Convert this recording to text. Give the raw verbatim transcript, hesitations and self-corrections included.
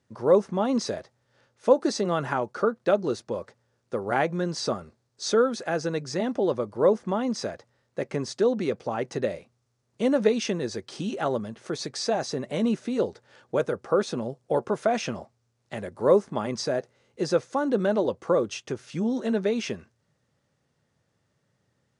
Growth mindset. Focusing on how Kirk Douglas' book, The Ragman's Son, serves as an example of a growth mindset that can still be applied today. Innovation is a key element for success in any field, whether personal or professional, and a growth mindset is a fundamental approach to fuel innovation.